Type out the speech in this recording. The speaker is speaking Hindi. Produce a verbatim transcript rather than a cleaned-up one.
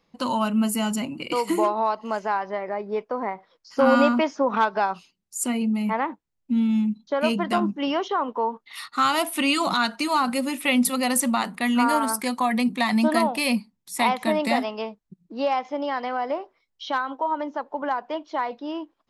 तो और मजे आ जाएंगे। तो बहुत मजा आ जाएगा, ये तो है। सोने हाँ, पे सुहागा। सही में। है ना। हम्म। चलो फिर, तुम एकदम। फ्री हो शाम को? हाँ मैं फ्री हूँ, आती हूँ, आके फिर फ्रेंड्स वगैरह से बात कर लेंगे और हाँ। उसके अकॉर्डिंग प्लानिंग सुनो, करके सेट ऐसे नहीं करते हैं। करेंगे, ये ऐसे नहीं आने वाले। शाम को हम इन सबको बुलाते हैं, चाय की